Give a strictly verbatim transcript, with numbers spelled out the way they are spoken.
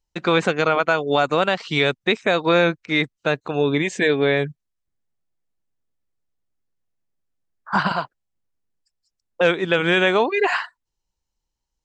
como esas garrapatas guatonas gigantescas, weón, que están como grises, weón. Y la primera, como, mira.